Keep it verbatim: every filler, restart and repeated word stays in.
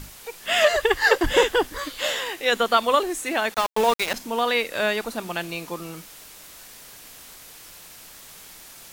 Ja tota, mulla oli siis siihen aikaan blogi, ja mulla oli ö, joku semmonen niin kuin